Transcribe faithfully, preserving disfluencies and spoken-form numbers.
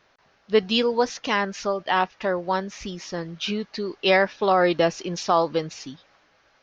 The deal was canceled after one season due to Air Florida's insolvency.